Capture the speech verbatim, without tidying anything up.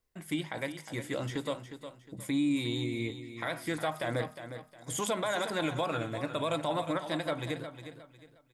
في حاجات كتير، في انشطه وفي حاجات كتير تعرف تعملها، خصوصا بقى الاماكن اللي في بره، لانك انت بره انت عمرك ما رحت هناك قبل كده.